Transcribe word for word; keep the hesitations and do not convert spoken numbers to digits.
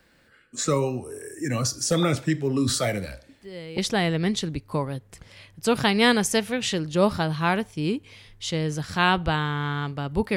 So, you know, sometimes people lose sight of that. יש לה אלמנט של ביקורת. לצורך העניין, הספר של ג'ו הארתי, שזכה בבוקר